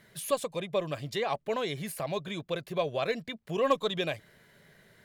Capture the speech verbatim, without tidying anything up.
ବିଶ୍ୱାସ କରିପାରୁ ନାହିଁ ଯେ ଆପଣ ଏହି ସାମଗ୍ରୀ ଉପରେ ଥିବା ୱାରେଣ୍ଟି ପୂରଣ କରିବେ ନାହିଁ।